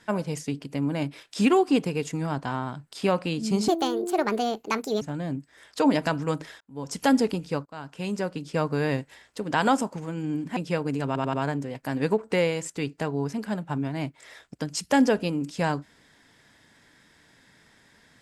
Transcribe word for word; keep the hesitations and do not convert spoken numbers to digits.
이 될 수 있기 때문에 기록이 되게 중요하다. 기억이 음. 진실된 채로 만들 남기 위해서 위해서는 조금 약간 물론 뭐 집단적인 기억과 개인적인 기억을 조금 나눠서 구분한 기억은 네가 마- 마- 말한 대로 약간 왜곡될 수도 있다고 생각하는 반면에 어떤 집단적인 기억